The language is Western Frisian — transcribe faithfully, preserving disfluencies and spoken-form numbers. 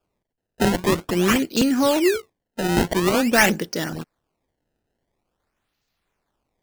As de termijn ynholden, dan moat je wol bijbetelle.